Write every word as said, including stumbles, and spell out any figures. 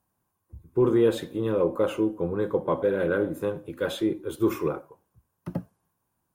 Ipurdia zikina daukazu komuneko papera erabiltzen ikasi ez duzulako.